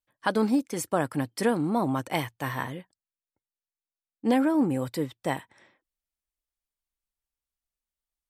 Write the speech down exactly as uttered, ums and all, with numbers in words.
hade hon hittills bara kunnat drömma om att äta här. När Romeo åt ute